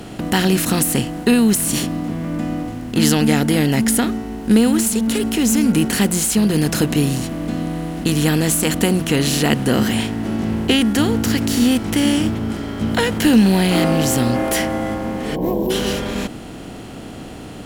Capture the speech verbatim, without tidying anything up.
parlaient français, eux aussi. Ils ont gardé un accent, mais aussi quelques-unes des traditions de notre pays. Il y en a certaines que j'adorais, et d'autres qui étaient un peu moins amusantes.